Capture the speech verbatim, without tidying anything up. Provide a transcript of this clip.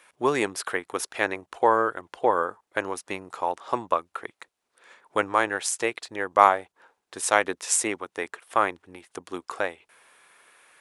Williams Creek was panning poorer and poorer and was being called Humbug Creek, when miners staked nearby decided to see what they could find beneath the blue clay.